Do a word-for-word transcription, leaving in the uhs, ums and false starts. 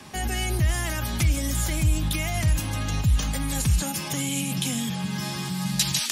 Every night I feel it sinking, and I stop thinking.